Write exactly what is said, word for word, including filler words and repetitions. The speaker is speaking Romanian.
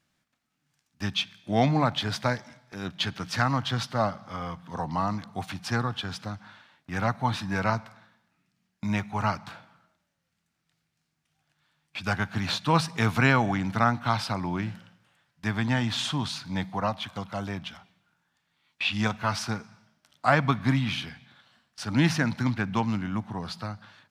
Deci omul acesta, cetățeanul acesta roman, ofițerul acesta, era considerat necurat. Și dacă Hristos, evreul, intra în casa lui, devenea Iisus necurat și călca legea. Și el, ca să aibă grijă să nu îi se întâmple Domnului lucrul ăsta,